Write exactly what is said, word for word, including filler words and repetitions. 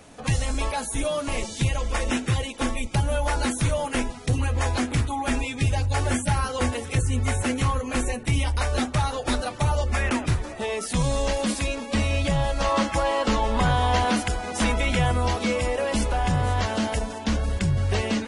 De mis canciones, quiero predicar y conquistar nuevas naciones. Un nuevo capítulo en mi vida ha comenzado. Es que sin ti, Señor, me sentía atrapado, atrapado, pero Jesús, sin ti ya no puedo más. Sin ti ya no quiero estar.